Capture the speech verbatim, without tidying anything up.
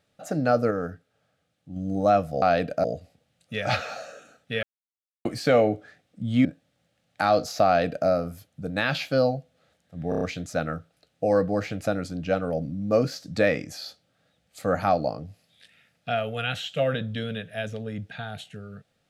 That's another level. Yeah. Yeah. So you outside of the Nashville abortion center or abortion centers in general, most days for how long? Uh, when I started doing it as a lead pastor,